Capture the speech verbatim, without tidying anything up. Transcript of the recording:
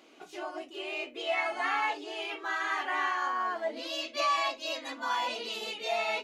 Пчелки белая морал, лебедин мой лебедь.